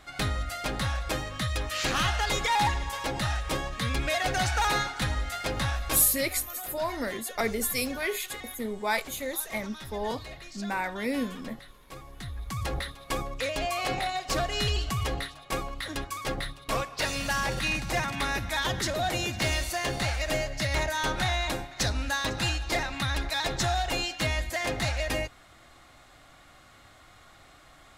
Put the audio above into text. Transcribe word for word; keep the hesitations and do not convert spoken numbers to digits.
Sixth formers are distinguished through white shirts and full maroon.